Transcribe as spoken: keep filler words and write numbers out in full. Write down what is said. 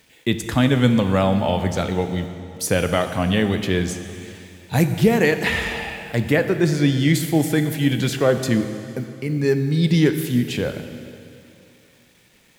It's kind of in the realm of exactly what we've said about Kanye, which is, I get it. I get that this is a useful thing for you to describe to in the immediate future.